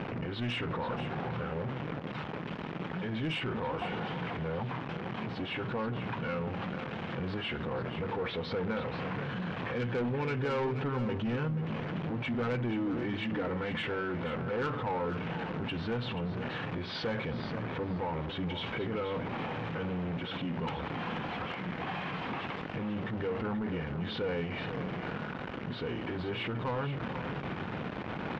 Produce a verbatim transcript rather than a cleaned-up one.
Is this your card? No. Is this your card? No. Is this your card? No. Is this your card? And of course they'll say no. And if they want to go through them again, what you got to do is you got to make sure that their card, which is this one, is second from the bottom. So you just pick it up and then you just keep going. And you can go through them again. You say, you say, is this your card?